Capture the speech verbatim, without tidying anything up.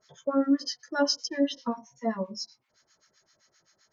forms clusters of cells.